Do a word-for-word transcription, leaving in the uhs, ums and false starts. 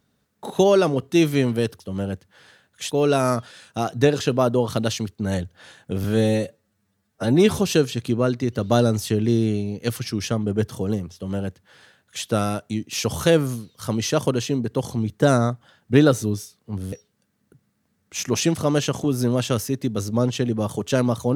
כל המוטיבים, ואת, זאת אומרת, כל הדרך שבה הדור החדש מתנהל. ואני חושב שקיבלתי את הבלנס שלי איפשהו שם בבית חולים. זאת אומרת, כשאתה שוכב חמישה חודשים בתוך מיטה, בלי לזוז, ו-שלושים וחמישה אחוז ממה שעשיתי בזמן שלי בחודשיים האחרונים,